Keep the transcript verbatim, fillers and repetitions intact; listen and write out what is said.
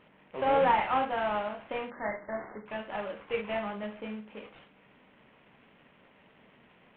So okay. like all the same character stickers, I would stick them on the same page.